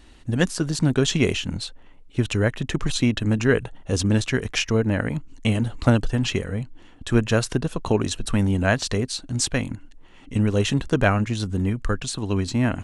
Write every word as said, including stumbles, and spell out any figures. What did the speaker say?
In the midst of these negotiations, he was directed to proceed to Madrid as Minister Extraordinary and Plenipotentiary to adjust the difficulties between the United States and Spain in relation to the boundaries of the new Purchase of Louisiana.